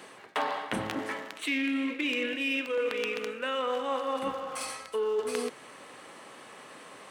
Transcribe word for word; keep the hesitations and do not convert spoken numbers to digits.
To believe in love. Oh.